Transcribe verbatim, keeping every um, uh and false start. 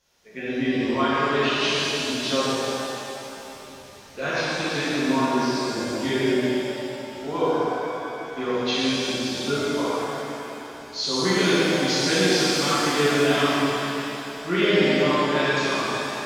They're going to be in the right relationship with each other. That's because they can want this to give work the opportunity to live by. So we're going to be spending some time together now, bringing